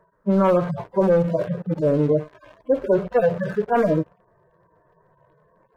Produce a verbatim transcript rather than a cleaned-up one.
non lo so, comunque aggiungo. E questo è praticamente